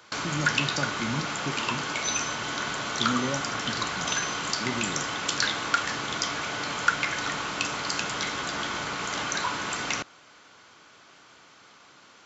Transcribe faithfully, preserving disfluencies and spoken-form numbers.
plusieurs contacts de microchips se mêlèrent physiquement, l'éveillèrent.